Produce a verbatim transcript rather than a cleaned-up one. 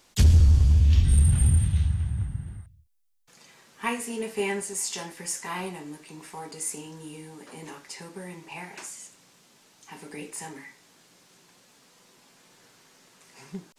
Hi Xena fans, this is Jennifer Sky and I'm looking forward to seeing you in October in Paris. Have a great summer.